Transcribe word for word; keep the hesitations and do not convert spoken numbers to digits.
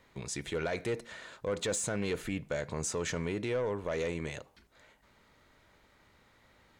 if you liked it, or just send me a feedback on social media or via email.